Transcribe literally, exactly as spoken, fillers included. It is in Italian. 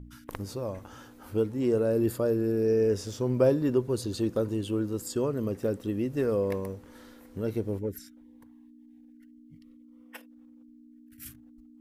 Non so, per dire, li fai, se sono belli dopo se ricevi tante visualizzazioni, metti altri video, non è che per forza...